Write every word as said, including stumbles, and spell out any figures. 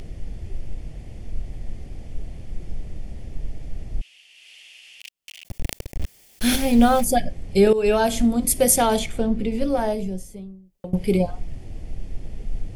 Ai, nossa, eu, eu acho muito especial, acho que foi um privilégio, assim, como criança.